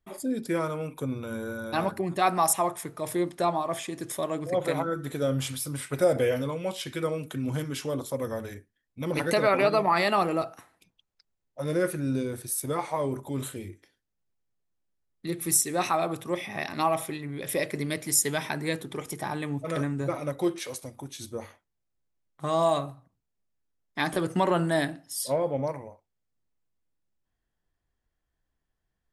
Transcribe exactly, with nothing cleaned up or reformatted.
بسيط يعني ممكن يعني آه، ممكن وانت قاعد مع اصحابك في الكافيه بتاع ما اعرفش ايه تتفرج اه في وتتكلم. حاجات دي كده مش بس مش بتابع يعني، لو ماتش كده ممكن مهم شويه اللي اتفرج عليه، انما الحاجات بتتابع رياضة العاديه. معينة ولا لا؟ انا ليا في ال- في السباحه وركوب الخيل. ليك في السباحة بقى بتروح؟ انا اعرف اللي بيبقى في اكاديميات للسباحة ديت وتروح تتعلم انا والكلام لا ده. انا كوتش اصلا، كوتش سباحه. اه، يعني انت بتمرن ناس؟ اه بمرة.